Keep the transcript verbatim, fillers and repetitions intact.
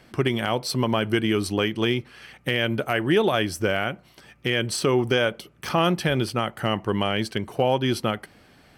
putting out some of my videos lately, and I realized that. And so that content is not compromised and quality is not